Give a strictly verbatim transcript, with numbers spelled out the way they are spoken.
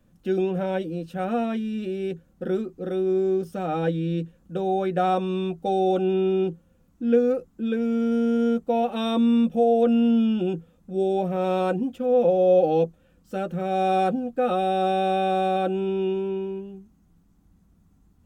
จึงให้ใช้หรือหรือใส่โดยดำกลลือลือก็อำพลโวหารชอบสถานการ